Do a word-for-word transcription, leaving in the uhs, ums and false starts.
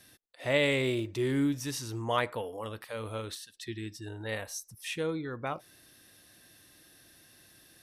Hey dudes, this is Michael, one of the co-hosts of Two Dudes in a Nest. The show you're about